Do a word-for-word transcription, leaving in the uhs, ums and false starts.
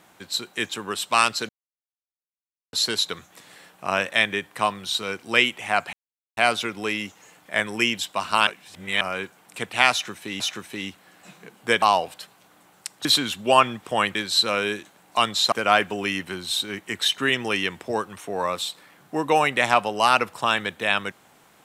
It's, it's a responsive system, uh, and it comes uh, late, haphazardly, and leaves behind uh, catastrophe, catastrophe that evolved. This is one point is uh, that I believe is uh, extremely important for us. We're going to have a lot of climate damage